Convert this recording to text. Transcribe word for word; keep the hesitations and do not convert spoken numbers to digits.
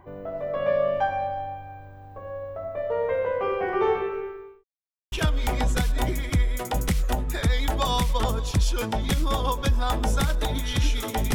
کمی زدی ای بابا چی شدی ها به هم زدی